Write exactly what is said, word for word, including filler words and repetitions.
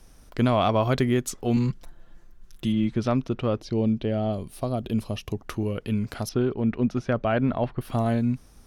Genau, aber heute geht es um die Gesamtsituation der Fahrradinfrastruktur in Kassel und uns ist ja beiden aufgefallen,